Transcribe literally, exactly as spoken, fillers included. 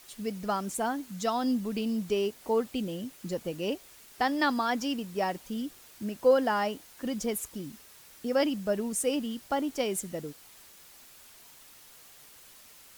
French ವಿದ್ವಾಂಸ John ಬುಡಿನ್ ಡೆ Courtenay ಜೊತೆಗೆ ತನ್ನ ಮಾಜಿ ವಿದ್ಯಾರ್ಥಿ ಮಿಕೋಲಾಯ್ ಕ್ರಿಝೆಸ್ಕಿ ಇವರಿಬ್ಬರೂ ಸೇರಿ ಪರಿಚಯಿಸಿದರು.